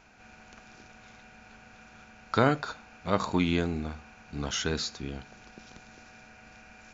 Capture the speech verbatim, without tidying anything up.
как охуенно нашествие